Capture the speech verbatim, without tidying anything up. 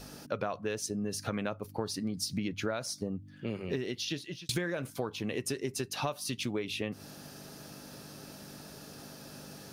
about this and this coming up. Of course, it needs to be addressed, and mm-hmm. it, it's just it's just very unfortunate. It's a it's a tough situation.